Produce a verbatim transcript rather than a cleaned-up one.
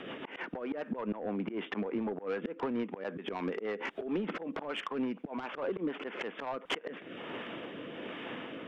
باید با ناامیدی اجتماعی مبارزه کنید، باید به جامعه امید پمپاژ کنید با مسائلی مثل فساد که